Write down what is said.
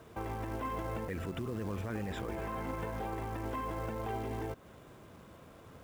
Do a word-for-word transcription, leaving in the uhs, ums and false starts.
El futuro de Volkswagen es hoy.